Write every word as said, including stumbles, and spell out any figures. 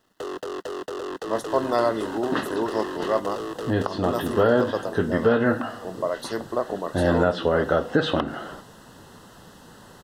No es pot negar a ningú fer ús del programa it's not too bad, could be better, com per exemple, and that's why I got this one.